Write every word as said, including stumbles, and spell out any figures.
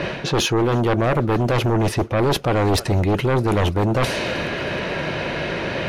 Se suelen llamar vendas municipales para distinguirlas de las vendas